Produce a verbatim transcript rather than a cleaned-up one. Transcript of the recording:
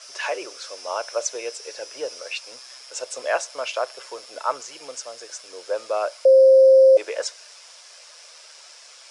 Beteiligungsformat, was wir jetzt etablieren möchten. Das hat zum ersten Mal stattgefunden am siebenundzwanzigsten November B B S.